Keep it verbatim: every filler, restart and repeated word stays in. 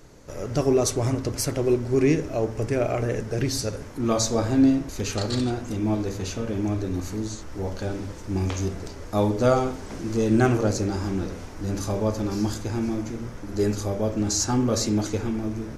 دغه لاسوهنو ته په څه ډول ګوري او په دې اړه دریځ سره لاسوهنې فشارونه اعمال د فشار اعمال د نفوذ واقعا موجود دی او دا د نن ورځې نه هم نه دی د انتخاباتو نه مخکې هم موجود د انتخاباتو نه سملاسي مخکې هم موجود